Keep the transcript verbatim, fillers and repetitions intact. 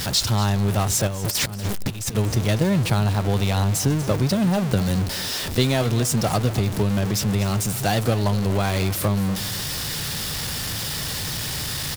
much time with ourselves trying to piece it all together and trying to have all the answers, but we don't have them, and being able to listen to other people and maybe some of the answers they've got along the way from